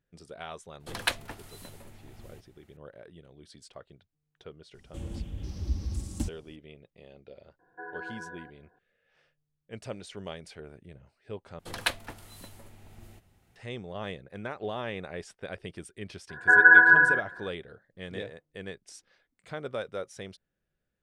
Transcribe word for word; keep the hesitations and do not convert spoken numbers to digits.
as Aslan leaves, and kids are kind of confused. Why is he leaving? Or you know, Lucy's talking to, to Mister Tumnus. They're leaving, and uh, or he's leaving, and Tumnus reminds her that you know he'll come. Tame lion, and that line I th I think is interesting because it, it comes back later, and yeah. it and it's kind of that that same